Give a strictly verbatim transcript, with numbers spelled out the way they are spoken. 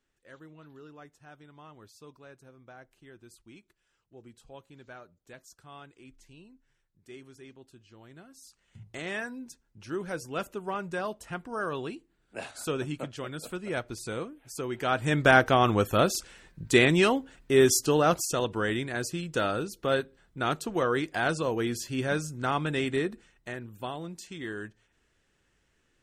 Everyone really liked having him on. We're so glad to have him back here this week. We'll be talking about DexCon eighteen. Dave was able to join us. And Drew has left the Rondell temporarily so that he could join us for the episode. So we got him back on with us. Daniel is still out celebrating, as he does, but not to worry. As always, he has nominated and volunteered